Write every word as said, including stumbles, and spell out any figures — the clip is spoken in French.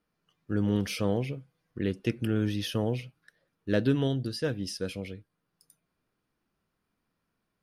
Le monde change, les technologies changent, la demande de services va changer.